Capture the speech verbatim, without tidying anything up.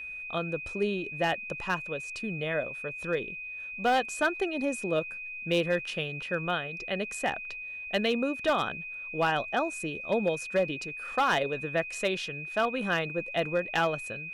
on the plea that the path was too narrow for three. But something in his look made her change her mind and accept, and they moved on, while Elsie, almost ready to cry with vexation, fell behind with Edward Allison,